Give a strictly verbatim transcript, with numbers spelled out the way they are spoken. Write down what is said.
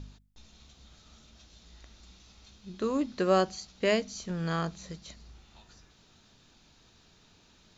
дудь двадцать пять семнадцать